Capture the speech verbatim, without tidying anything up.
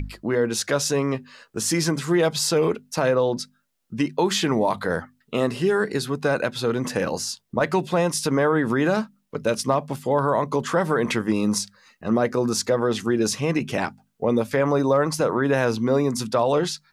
we are discussing the season three episode titled The Ocean Walker. And here is what that episode entails. Michael plans to marry Rita, but that's not before her Uncle Trevor intervenes, and Michael discovers Rita's handicap. When the family learns that Rita has millions of dollars,